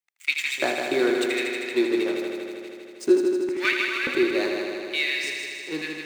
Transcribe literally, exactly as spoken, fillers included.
features that here in new videos. So this is what you do again is